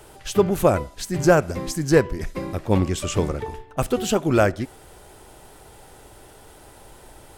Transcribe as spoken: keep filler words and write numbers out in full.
στο μπουφάν, στην τσάντα, στην τσέπη, ακόμη και στο σόβρακο. Αυτό το σακουλάκι